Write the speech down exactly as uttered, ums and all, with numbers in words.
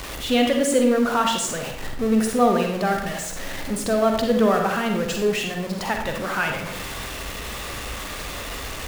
She entered the sitting room cautiously, moving slowly in the darkness, and stole up to the door behind which Lucian and the detective were hiding.